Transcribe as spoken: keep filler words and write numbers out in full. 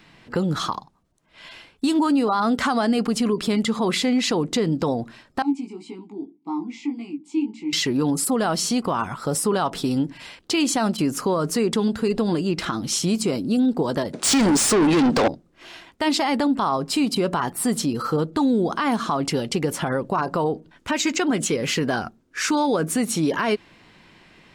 更好。英国女王看完那部纪录片之后深受震动，当即就宣布王室内禁止使用塑料吸管和塑料瓶。这项举措最终推动了一场席卷英国的禁塑运动。但是爱登堡拒绝把自己和动物爱好者这个词儿挂钩，他是这么解释的，说我自己爱